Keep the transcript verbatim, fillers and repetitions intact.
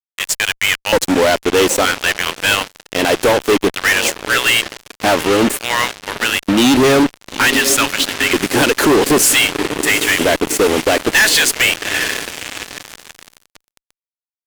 it's going to be in Baltimore after they sign Le'Veon Bell. And I don't think if the Raiders really have room for him or really need him, I just selfishly think it'd be kind of cool to see Daydream back with Silver back. But that's just me.